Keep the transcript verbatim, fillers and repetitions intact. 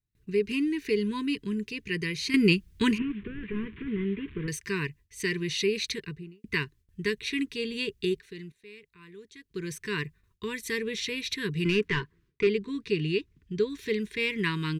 विभिन्न फिल्मों में उनके प्रदर्शन ने उन्हें दो राज्य नंदी पुरस्कार, सर्वश्रेष्ठ अभिनेता दक्षिण के लिए एक फिल्मफेयर आलोचक पुरस्कार और सर्वश्रेष्ठ अभिनेता तेलुगु के लिए दो फिल्मफेयर नामांकन